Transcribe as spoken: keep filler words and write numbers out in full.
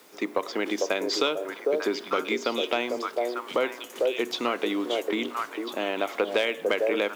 the proximity sensor, which is buggy sometimes, but it's not a huge deal. And after that, battery life